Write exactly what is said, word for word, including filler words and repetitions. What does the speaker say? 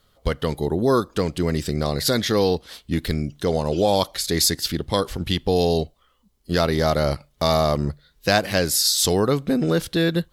but don't go to work. Don't do anything non-essential. You can go on a walk, stay six feet apart from people, yada, yada. Um, that has sort of been lifted.